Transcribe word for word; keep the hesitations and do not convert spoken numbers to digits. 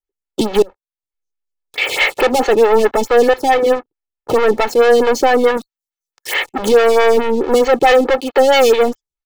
y yo. ¿Qué pasa? Que con el paso de los años, con el paso de los años, yo me separé un poquito de ellas